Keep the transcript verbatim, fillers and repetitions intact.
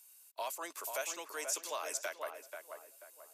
Offering professional-grade supplies backed by